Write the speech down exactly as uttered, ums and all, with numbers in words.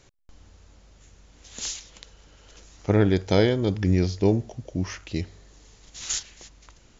пролетая над гнездом кукушки